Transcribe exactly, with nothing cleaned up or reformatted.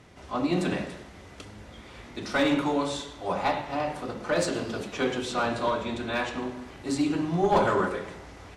on the internet. The training course, or Hat Pat, for the president of Church of Scientology International is even more horrific.